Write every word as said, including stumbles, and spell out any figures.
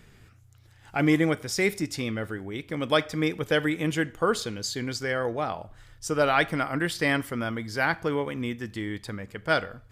I'm meeting with the safety team every week and would like to meet with every injured person as soon as they are well, so that I can understand from them exactly what we need to do to make it better.